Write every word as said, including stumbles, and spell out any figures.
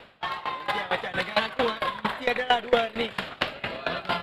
Dia macam negara aku, mesti adalah dua ni.